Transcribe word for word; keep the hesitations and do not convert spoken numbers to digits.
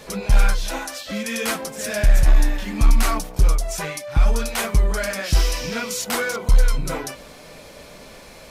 Panache, speed it up a tad. Keep my mouth duct tape, I would never rash. Never swear, no.